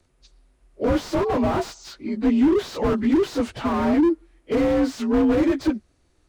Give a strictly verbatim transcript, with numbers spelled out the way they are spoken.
Or some of us, the use or abuse of time is related to